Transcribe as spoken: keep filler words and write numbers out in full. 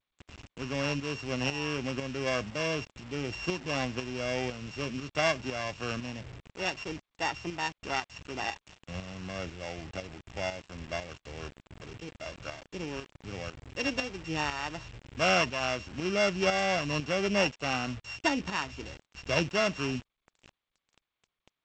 We're going to end this one here, and we're going to do our best to do a sit-down video and sit and just talk to y'all for a minute. We actually got some backdrops for that. Um, uh, the old tablecloth from the dollar store. But it's backdrop. It'll work. It'll work. It'll do the job. Well, guys, we love y'all, and until the next time, stay positive. Stay country.